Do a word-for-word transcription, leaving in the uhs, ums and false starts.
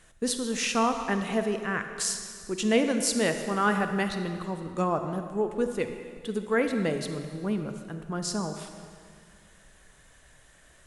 This was a sharp and heavy axe, which Nayland Smith, when I had met him in Covent Garden, had brought with him, to the great amazement of Weymouth and myself.